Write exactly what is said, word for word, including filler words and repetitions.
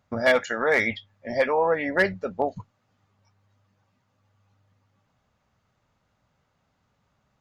how to read and had already read the book.